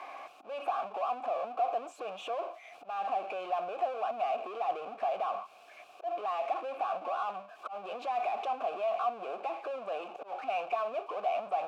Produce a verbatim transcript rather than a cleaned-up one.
Vi phạm của ông Thưởng có tính xuyên suốt và thời kỳ làm bí thư Quảng Ngãi chỉ là điểm khởi động. Tức là các vi phạm của ông còn diễn ra cả trong thời gian ông giữ các cương vị thuộc hàng cao nhất của đảng và